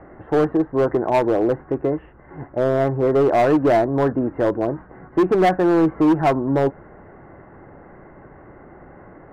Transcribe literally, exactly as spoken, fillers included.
His horses looking all realistic-ish. And here they are again, more detailed ones. So you can definitely see how most